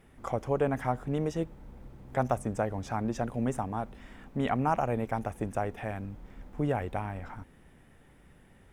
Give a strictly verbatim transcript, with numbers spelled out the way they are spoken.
ขอโทษด้วยนะคะคือนี่ไม่ใช่การตัดสินใจของฉันดิฉันคงไม่สามารถมีอำนาจอะไรในการตัดสินใจแทนผู้ใหญ่ได้ค่ะ